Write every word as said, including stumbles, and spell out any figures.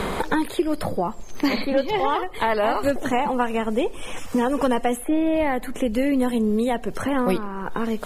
un virgule trois kilos. un virgule trois kilos, alors à peu près, on va regarder. Donc on a passé toutes les deux une heure et demie à peu près hein, oui. à, à récolter.